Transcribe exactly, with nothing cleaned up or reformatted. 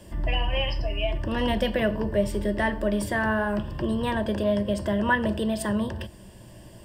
Pero ahora ya estoy bien. Bueno, no te preocupes, y total, por esa niña no te tienes que estar mal, me tienes a mí.